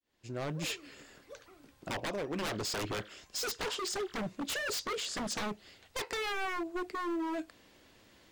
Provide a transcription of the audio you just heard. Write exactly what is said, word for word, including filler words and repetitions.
Nudge. Oh, by the way, what do you have to say here? This is especially something. It's really spacious inside. Echo! Echo!